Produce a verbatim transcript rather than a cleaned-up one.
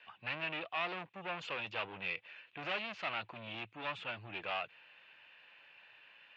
နိုင်ငံတွေအားလုံးပူးပေါင်းဆောင်ရွက်ကြဖို့နဲ့လူသားချင်းစာနာကူညီရေးပူးပေါင်းဆောင်ရွက်မှုတွေက